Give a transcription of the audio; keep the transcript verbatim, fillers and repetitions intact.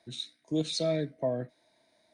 Cliffside Park